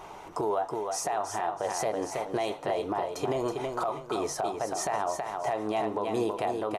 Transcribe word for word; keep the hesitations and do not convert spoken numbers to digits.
กว่าเศร้าหาเปอร์เซ็นต์ในไตรมาสที่หนึ่งของปีสองพันยี่สิบทั้งยังบ่มีการลง